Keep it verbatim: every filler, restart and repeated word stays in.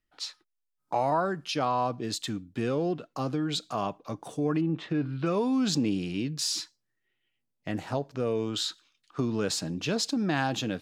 Our job is to build others up according to those needs and help those who listen. Just imagine if